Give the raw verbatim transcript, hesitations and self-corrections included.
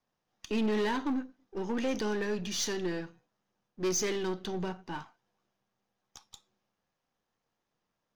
Une larme roulait dans l'œil du sonneur, mais elle n'en tomba pas.